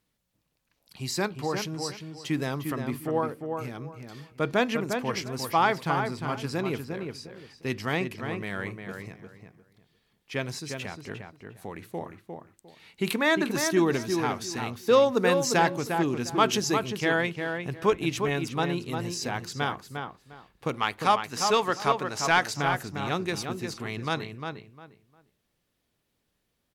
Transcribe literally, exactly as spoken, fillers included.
He sent portions, he sent portions to them to from them before, from before him, him, but Benjamin's, but Benjamin's portion was five times, times as much as any of theirs. They drank, they drank and were merry, merry with him. With him. Genesis, Genesis chapter, chapter forty-four. He commanded, he commanded the steward of his house, saying, Fill the men's sack with food, as much as they can carry, and put each man's money in his sack's mouth. Put my cup, the silver cup, in the sack's mouth of the youngest with his grain money.